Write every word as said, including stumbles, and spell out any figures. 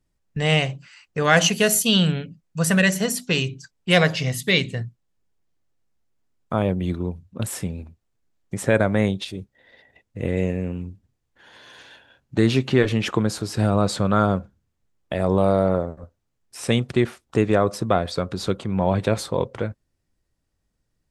né? Eu acho que assim, você merece respeito. E ela te respeita? Ai, amigo, assim, sinceramente, é, desde que a gente começou a se relacionar, ela sempre teve altos e baixos. É uma pessoa que morde e assopra.